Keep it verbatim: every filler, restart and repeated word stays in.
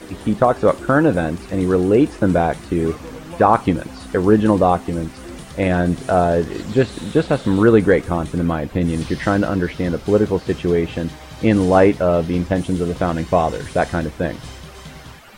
He talks about current events, and he relates them back to documents, original documents, and uh, just just has some really great content, in my opinion, if you're trying to understand the political situation in light of the intentions of the Founding Fathers, that kind of thing.